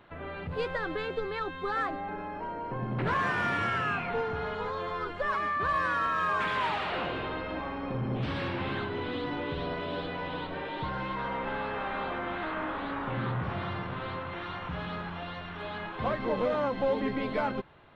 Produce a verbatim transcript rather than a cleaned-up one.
E também do meu pai. Rabuza! Vai correr, vou me vingar do...